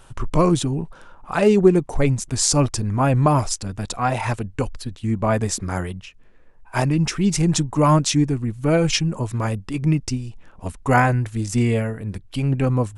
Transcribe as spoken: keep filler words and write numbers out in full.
proposal, I will acquaint the Sultan my master that I have adopted you by this marriage, and entreat him to grant you the reversion of my dignity of Grand Vizier in the kingdom of